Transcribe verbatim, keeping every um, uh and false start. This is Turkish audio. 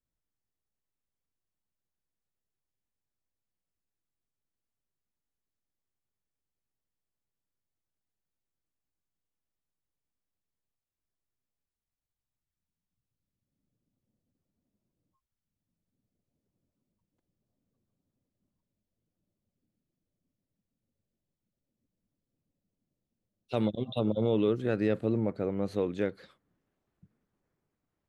Tamam tamam olur. Hadi yapalım bakalım nasıl olacak.